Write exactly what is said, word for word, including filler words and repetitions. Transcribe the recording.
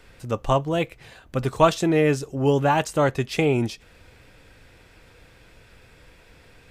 to the public. But the question is, will that start to change